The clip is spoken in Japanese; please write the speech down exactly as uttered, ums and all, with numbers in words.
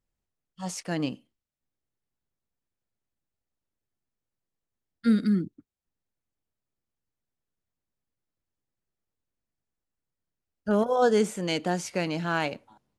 確かに。うんうん。そうですね。確かに。はい。